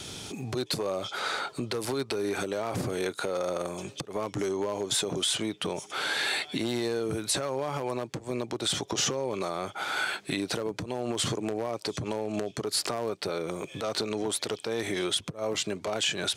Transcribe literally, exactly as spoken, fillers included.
битва Давида і Голіафа, яка приваблює увагу всього світу. І ця увага, вона повинна бути сфокусована, і треба по-новому сформувати, по-новому представити, дати нову стратегію, справжнє бачення,